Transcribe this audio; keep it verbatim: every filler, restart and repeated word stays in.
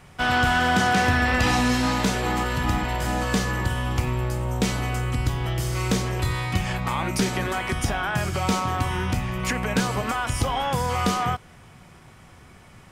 I'm ticking like a time bomb, tripping over my soul.